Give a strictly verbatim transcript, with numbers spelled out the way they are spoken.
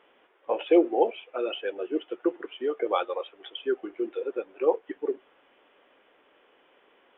El seu mos ha de ser en la justa proporció que va de la sensació conjunta de tendror i formol.